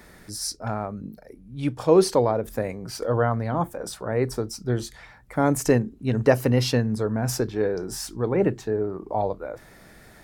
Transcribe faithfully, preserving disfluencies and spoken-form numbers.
Um, you post a lot of things around the office, right? So it's, there's constant, you know, definitions or messages related to all of this.